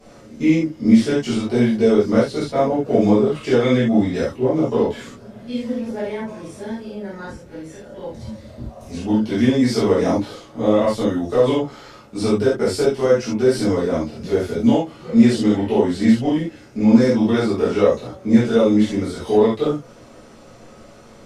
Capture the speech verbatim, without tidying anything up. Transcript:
И мисля, че за тези девет месеца е станал по-мъдър. Вчера не го видях това, напротив. Изборни варианти ли са и на масата ли са като опция? Изборите винаги са вариант. Аз съм ви го казал. За ДПС това е чудесен вариант. Две в едно. Ние сме готови за избори, но не е добре за държавата. Ние трябва да мислим за хората,